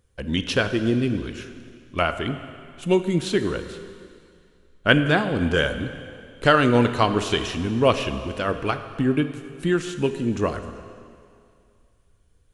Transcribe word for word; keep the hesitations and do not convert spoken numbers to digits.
and me chatting in English, laughing, smoking cigarettes, and now and then carrying on a conversation in Russian with our black-bearded, fierce-looking driver.